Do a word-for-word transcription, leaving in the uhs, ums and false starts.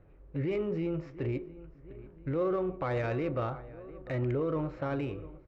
Rienzi Street, Lorong Paya Lebar and Lorong Salleh.